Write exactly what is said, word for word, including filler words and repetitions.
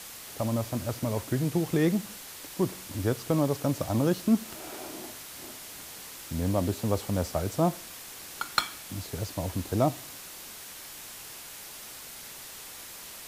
Kann man das dann erstmal auf Küchentuch legen. Gut, und jetzt können wir das Ganze anrichten. Nehmen wir ein bisschen was von der Salsa. Das hier erstmal auf den Teller.